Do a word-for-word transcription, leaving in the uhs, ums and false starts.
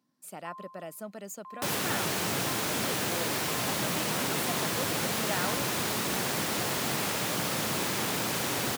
Será a preparação para a sua próxima aula. Aproveite que você acabou de terminar a aula.